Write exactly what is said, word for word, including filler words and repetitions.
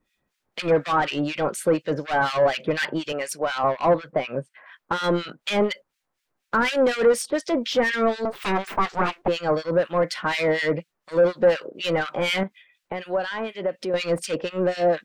in your body. You don't sleep as well, like you're not eating as well, all the things. Um, and I noticed just a general sense of like being a little bit more tired, a little bit, you know, eh. And what I ended up doing is taking the